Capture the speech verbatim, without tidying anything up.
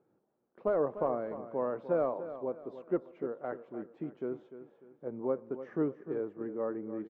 clarifying for ourselves what the Scripture actually teaches and what the truth is regarding these